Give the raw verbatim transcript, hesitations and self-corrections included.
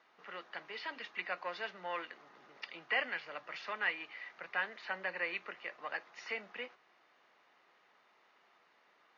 Però també s'han d'explicar coses molt internes de la persona i, per tant, s'han d'agrair perquè a vegades sempre